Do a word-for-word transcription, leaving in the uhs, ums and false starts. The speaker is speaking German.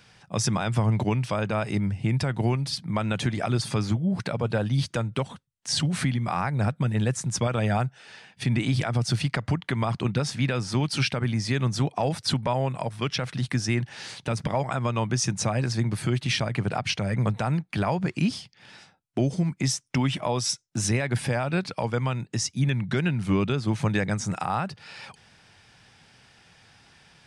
Aus dem einfachen Grund, weil da im Hintergrund man natürlich alles versucht, aber da liegt dann doch zu viel im Argen. Da hat man in den letzten zwei, drei Jahren, finde ich, einfach zu viel kaputt gemacht. Und das wieder so zu stabilisieren und so aufzubauen, auch wirtschaftlich gesehen, das braucht einfach noch ein bisschen Zeit. Deswegen befürchte ich, Schalke wird absteigen. Und dann glaube ich, Bochum ist durchaus sehr gefährdet, auch wenn man es ihnen gönnen würde, so von der ganzen Art.